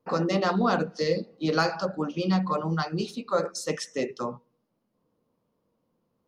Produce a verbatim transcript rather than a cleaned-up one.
condena a muerte y el acto culmina con un magnífico sexteto.